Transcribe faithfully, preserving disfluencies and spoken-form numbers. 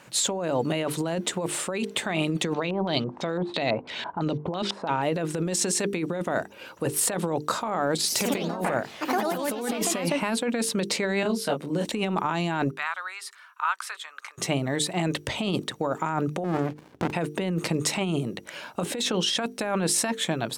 soil may have led to a freight train derailing Thursday on the bluff side of the Mississippi River, with several cars tipping over. Authorities say hazardous materials of lithium-ion batteries, oxygen containers, and paint were on board but have been contained. Officials shut down a section of